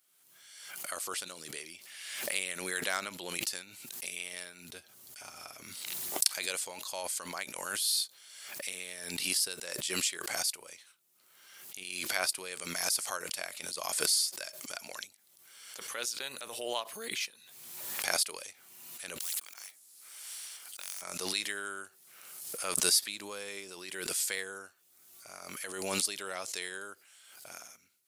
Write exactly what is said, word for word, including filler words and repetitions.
our first and only baby. And we were down in Bloomington, and um, I got a phone call from Mike Norris, and he said that Jim Shear passed away. He passed away of a massive heart attack in his office that, that morning. The president of the whole operation passed away in a blink of an eye. Uh, the leader of the Speedway, the leader of the fair, um, everyone's leader out there. Um,